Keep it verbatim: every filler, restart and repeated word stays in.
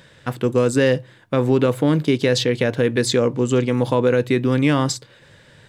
نفت و گازه و ودافون که یکی از شرکت‌های بسیار بزرگ مخابراتی دنیاست